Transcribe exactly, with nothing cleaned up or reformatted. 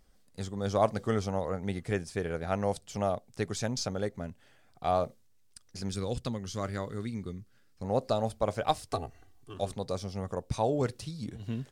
eins og eins og Arnar Gunnlaugsson á mikið kredit fyrir því hann oft svona tekur sensa með leikmenn að til dæmis þegar Óttar Magnús var hjá, hjá Víkingum þá notaði hann oft bara fyrir aftanan mm-hmm. oft notaði svona svona eitthvað power tíu mm-hmm.